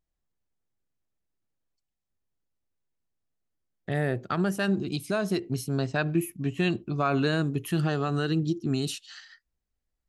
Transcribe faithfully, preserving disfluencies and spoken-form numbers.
Evet ama sen iflas etmişsin mesela, Büs- bütün varlığın, bütün hayvanların gitmiş.